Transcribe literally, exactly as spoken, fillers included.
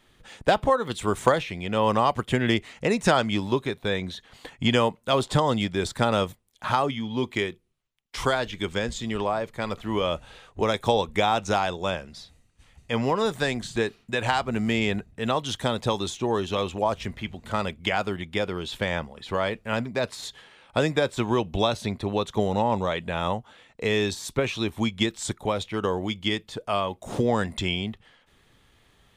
That part of it's refreshing, you know, an opportunity. Anytime you look at things, you know, I was telling you this kind of how you look at tragic events in your life kind of through a what I call a God's eye lens. And one of the things that, that happened to me, and, and I'll just kind of tell this story, is I was watching people kind of gather together as families, right? And I think that's I think that's a real blessing to what's going on right now, is especially if we get sequestered or we get uh, quarantined.